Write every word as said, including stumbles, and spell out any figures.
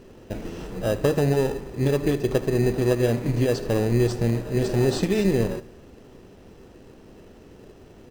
Поэтому мероприятия, которые мы предлагаем и диаспорам, и местным, местному населению,